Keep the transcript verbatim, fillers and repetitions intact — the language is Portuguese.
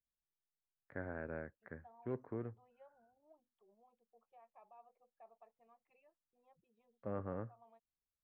Caraca, que Então, loucura. doía muito, muito, porque acabava que eu ficava parecendo uma criancinha pedindo socorro Aham. para a mamãe.